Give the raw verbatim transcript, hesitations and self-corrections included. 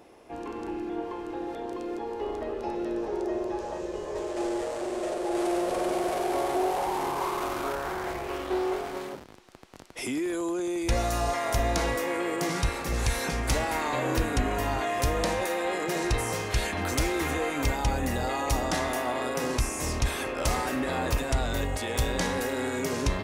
Here we are, bowing our heads, grieving our loss, another day.